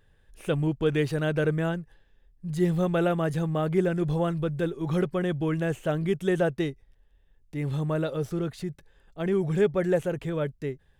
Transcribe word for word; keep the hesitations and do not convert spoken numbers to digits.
समुपदेशनादरम्यान जेव्हा मला माझ्या मागील अनुभवांबद्दल उघडपणे बोलण्यास सांगितले जाते तेव्हा मला असुरक्षित आणि उघडे पडल्यासारखे वाटते.